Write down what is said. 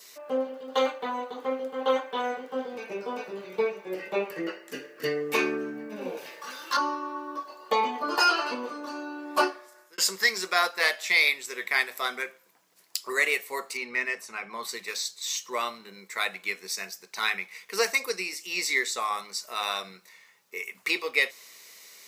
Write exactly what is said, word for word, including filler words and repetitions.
There's some things about that change that are kind of fun, but we're already at fourteen minutes, and I've mostly just strummed and tried to give the sense of the timing. Because I think with these easier songs, um, it, people get